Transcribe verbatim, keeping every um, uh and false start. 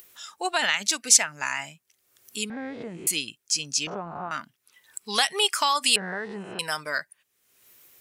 我本来就不想来。Emergency 紧急状况。Let me call the emergency number.